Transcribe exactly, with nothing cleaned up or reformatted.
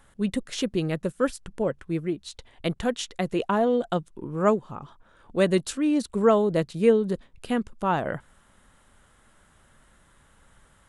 We took shipping at the first port we reached, and touched at the Isle of Roja, where the trees grow that yield campfire.